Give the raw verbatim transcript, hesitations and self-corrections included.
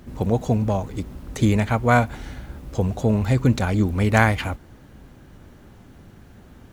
ผมก็คงบอกอีกทีนะครับว่าผมคงให้คุณจ๋าอยู่ไม่ได้ครับ